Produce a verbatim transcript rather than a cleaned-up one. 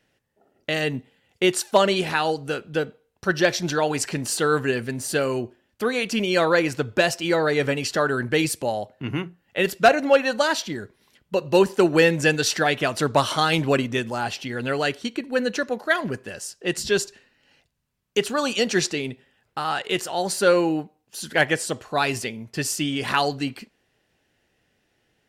And it's funny how the, the projections are always conservative. And so three eighteen E R A is the best E R A of any starter in baseball. Mm-hmm. And it's better than what he did last year. But both the wins and the strikeouts are behind what he did last year. And they're like, he could win the Triple Crown with this. It's just, it's really interesting. Uh, it's also, I guess, surprising to see how the